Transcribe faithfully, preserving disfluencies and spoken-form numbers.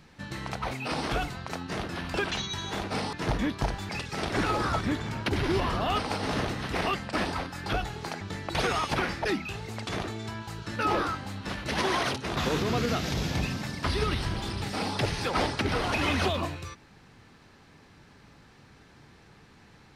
ここまでだ。千鳥。